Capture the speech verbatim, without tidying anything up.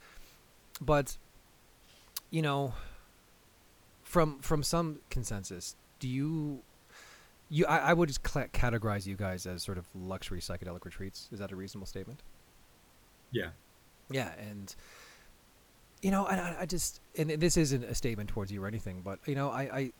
But, you know, from from some consensus, do you, you I, I would just cl- categorize you guys as sort of luxury psychedelic retreats. Is that a reasonable statement? Yeah. Yeah, and, you know, and I, I just, and this isn't a statement towards you or anything, but, you know, I, I